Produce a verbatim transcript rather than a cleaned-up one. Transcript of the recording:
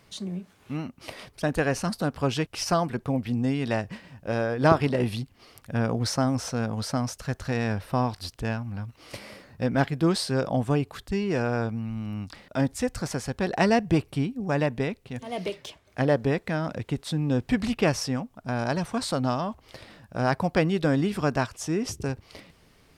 continuer. Mmh. C'est intéressant, c'est un projet qui semble combiner la, euh, l'art et la vie euh, au sens, euh, au sens très très fort du terme, là. Euh, Marie-Douce, euh, on va écouter euh, un titre, ça s'appelle « À la becquée » ou « À la bec ». « À la bec ». « À la bec hein, », qui est une publication euh, à la fois sonore, euh, accompagnée d'un livre d'artiste.